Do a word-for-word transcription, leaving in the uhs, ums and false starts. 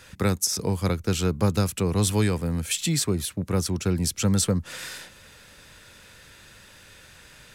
prac o charakterze badawczo-rozwojowym w ścisłej współpracy uczelni z przemysłem.